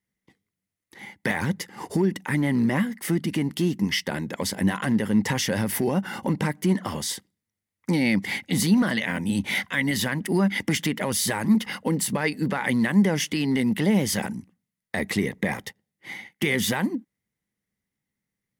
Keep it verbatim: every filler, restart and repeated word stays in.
Bert holt einen merkwürdigen Gegenstand aus einer anderen Tasche hervor und packt ihn aus. Äh, sieh mal, Ernie, eine Sanduhr besteht aus Sand und zwei übereinanderstehenden Gläsern, erklärt Bert. Der Sand